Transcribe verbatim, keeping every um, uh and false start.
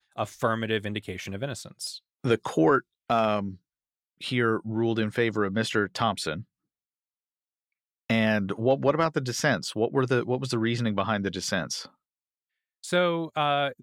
affirmative indication of innocence. The court um, here ruled in favor of Mister Thompson. And what what about the dissents? What were the what was the reasoning behind the dissents? So uh,